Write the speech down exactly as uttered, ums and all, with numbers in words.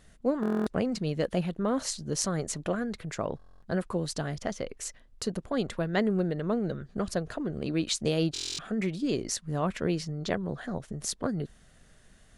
One explained to me that they had mastered the science of gland control, and of course dietetics, to the point where men and women among them not uncommonly reached the age of one hundred years with arteries and general health in splendid.